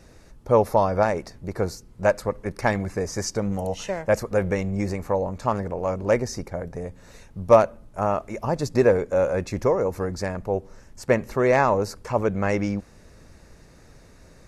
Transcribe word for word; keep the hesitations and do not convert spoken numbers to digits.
Perl five point eight because that's what it came with their system, or sure. that's what they've been using for a long time. They've got a load of legacy code there. But uh, I just did a, a, a tutorial, for example, spent three hours, covered maybe